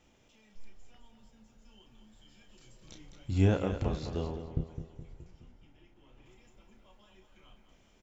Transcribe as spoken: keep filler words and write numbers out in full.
я опоздал